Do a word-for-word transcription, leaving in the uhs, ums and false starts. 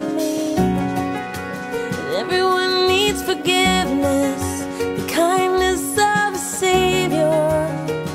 Everyone needs forgiveness.